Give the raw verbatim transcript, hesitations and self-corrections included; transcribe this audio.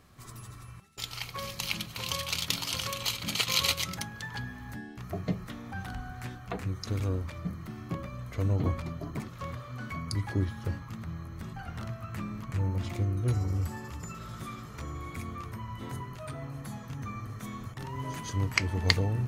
밑에서 전어가 익고 있어. 너무 맛있겠는데 오늘 진흙에서 받아온